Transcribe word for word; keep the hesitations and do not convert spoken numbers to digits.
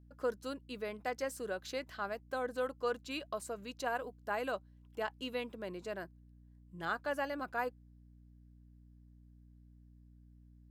खर्चून इव्हेंटाचे सुरक्षेंत हांवें तडजोड करची असो विचार उकतायलो त्या इव्हेंट मॅनेजरान. नाका जालें म्हाका आयकून.